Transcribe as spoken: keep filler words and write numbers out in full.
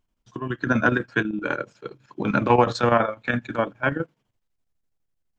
سكرول كده نقلب في ال في- ف- وندور سوا على مكان كده ولا حاجة.